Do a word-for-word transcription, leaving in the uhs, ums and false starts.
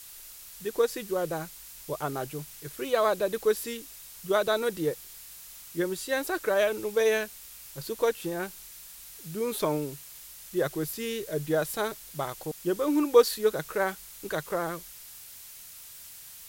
de kosi dwoada wɔ anadwo. Efiri yawada de kosi dwoada no de wiemhyia nsakrae no bɛyɛ asukɔtwea dunson de akosi aduasa baako. Yɛbɛhunu bosuo kakra nkakra